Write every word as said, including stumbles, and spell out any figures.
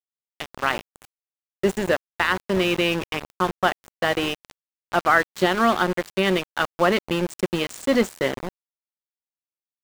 and rights. This is a fascinating and complex study of our general understanding of what it means to be a citizen